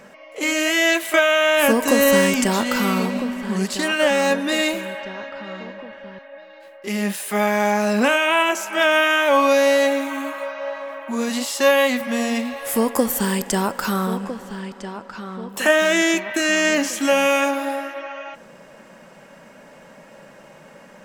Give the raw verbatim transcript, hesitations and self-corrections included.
If I Vocalfied dot com. Would you let me? If I lost my way, would you save me? Vocalfied dot com. Take this love